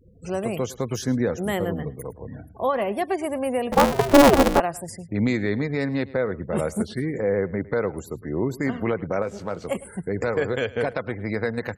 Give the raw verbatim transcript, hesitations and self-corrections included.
Δηλαδή. Το, το, το συνδυάσουμε ναι, ναι, ναι. τον τρόπο. Ναι. Ωραία, για πες για τη Μύδια λοιπόν. Τι είναι η παράσταση? Η Μύδια, η Μύδια είναι μια υπέροχη παράσταση ε, με υπέροχους ηθοποιούς. Την πουλά την παράσταση, μ' άρεσε αυτό. Καταπληκτική, θα είναι μια